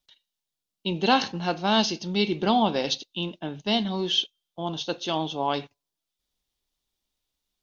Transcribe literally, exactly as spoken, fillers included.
Yn Drachten hat woansdeitemiddei brân west yn in wenhûs oan de Stasjonswei.